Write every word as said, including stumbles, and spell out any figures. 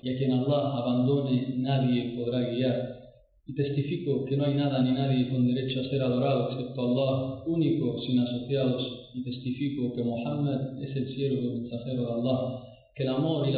y a quien Allah abandone, nadie podrá guiar. Y testifico que no hay nada ni nadie con derecho a ser adorado excepto Allah, único, sin asociados. Y testifico que Muhammad es el siervo y mensajero de Allah, que el amor y la